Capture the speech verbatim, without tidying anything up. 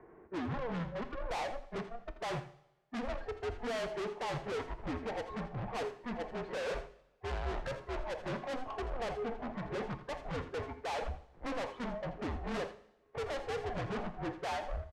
Ủy viên mấy đứa lão được trước đây, nhưng nó sẽ tiếp theo để tài trợ những cho học sinh tiểu học, trung học cơ sở. Các trung học phổ thông không nằm trong chương trình giáo dục bắt buộc tại hiện tại, nhưng học sinh cũng tự nhiên. Theo khảo sát của một giáo dục hiện tại,